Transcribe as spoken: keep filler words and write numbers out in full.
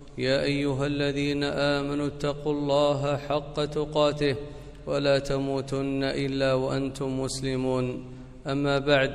يا أيها الذين آمنوا اتقوا الله حق تقاته ولا تموتن إلا وأنتم مسلمون. أما بعد،